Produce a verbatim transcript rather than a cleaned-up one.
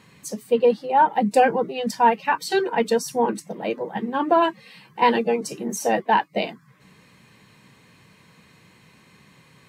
It's a figure here. I don't want the entire caption. I just want the label and number, and I'm going to insert that there.